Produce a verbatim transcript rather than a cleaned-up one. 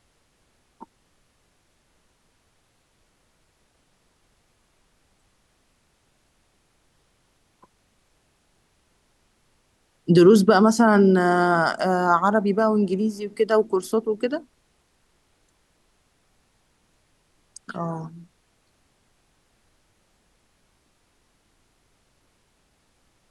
دروس بقى مثلا آه، آه، عربي بقى وانجليزي وكده وكورسات وكده. اه.